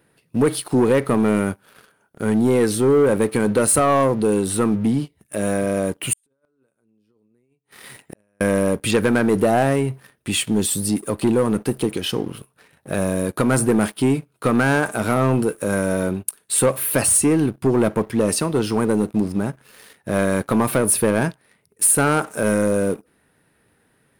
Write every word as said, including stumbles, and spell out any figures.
Moi qui courais comme un, un niaiseux avec un dossard de zombies, euh, tout seul, une journée, euh, puis j'avais ma médaille, puis je me suis dit, OK, là, on a peut-être quelque chose. Euh, comment se démarquer? Comment rendre euh, ça facile pour la population de se joindre à notre mouvement? Euh, comment faire différent? Sans... Euh,